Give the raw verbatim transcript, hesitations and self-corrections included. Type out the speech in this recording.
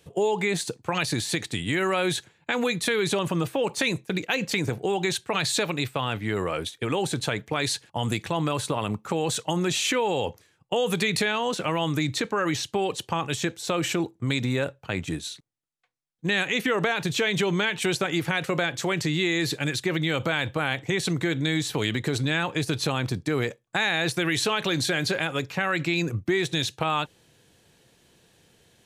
August, price is sixty euros. And week two is on from the fourteenth to the eighteenth of August, price seventy-five euros. It will also take place on the Clonmel Slalom course on the shore. All the details are on the Tipperary Sports Partnership social media pages. Now, if you're about to change your mattress that you've had for about twenty years and it's giving you a bad back, here's some good news for you, because now is the time to do it, as the recycling centre at the Carrigain Business Park